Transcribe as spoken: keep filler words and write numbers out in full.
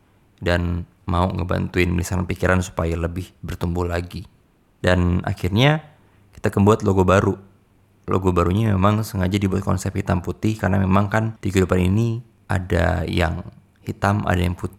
dan mau ngebantuin lisan pikiran supaya lebih bertumbuh lagi. Dan akhirnya kita membuat logo baru. Logo barunya memang sengaja dibuat konsep hitam putih karena memang kan di kehidupan ini ada yang hitam, ada yang putih.